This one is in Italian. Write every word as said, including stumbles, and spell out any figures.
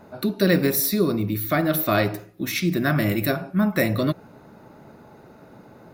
Tutte le versioni di Final Fight uscite in America mantengono